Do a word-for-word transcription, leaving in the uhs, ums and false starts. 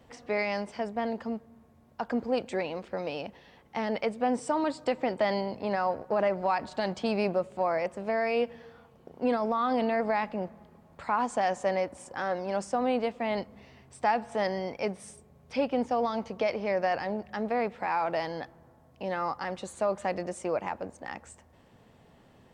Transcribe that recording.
Experience has been com a complete dream for me, and it's been so much different than, you know, what I've watched on T V before. It's a very, you know, long and nerve-wracking process, and it's, um, you know, so many different steps, and it's taken so long to get here that I'm, I'm very proud, and, you know, I'm just so excited to see what happens next.